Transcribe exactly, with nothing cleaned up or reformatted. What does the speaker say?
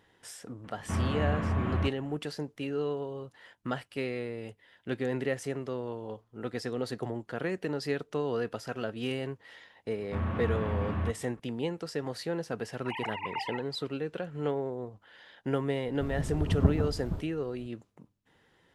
s- vacías, no tienen mucho sentido más que lo que vendría siendo lo que se conoce como un carrete, ¿no es cierto? O de pasarla bien, eh, pero de sentimientos, emociones, a pesar de que las mencionan en sus letras, no, no me, no me hace mucho ruido o sentido y